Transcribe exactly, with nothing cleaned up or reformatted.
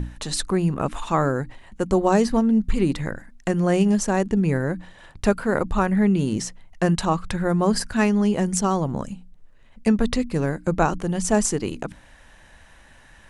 a scream of horror that the wise woman pitied her, and laying aside the mirror, took her upon her knees and talked to her most kindly and solemnly, in particular about the necessity of